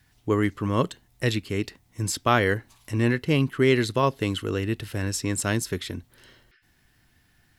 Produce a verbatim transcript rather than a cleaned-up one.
where we promote, educate, inspire, and entertain creators of all things related to fantasy and science fiction.